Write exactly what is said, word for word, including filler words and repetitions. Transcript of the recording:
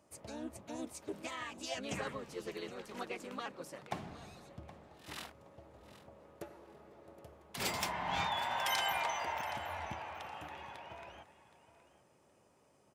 Да, детка! Не забудьте заглянуть в магазин Маркуса.